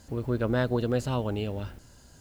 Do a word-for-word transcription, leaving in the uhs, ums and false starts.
กูไปคุยกับแม่กูจะไม่เศร้ากว่านี้เหรอวะ